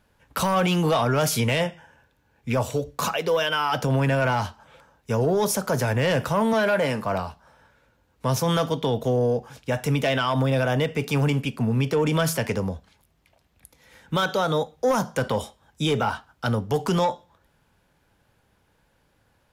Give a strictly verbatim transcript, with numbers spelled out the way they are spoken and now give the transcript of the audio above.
カーリングがあるらしいね。いや、北海道やなーと思いながら、いや、大阪じゃね、考えられへんから。まあそんなことをこう、やってみたいな思いながらね、北京オリンピックも見ておりましたけども。まああとあの、終わったといえば、あの、僕の、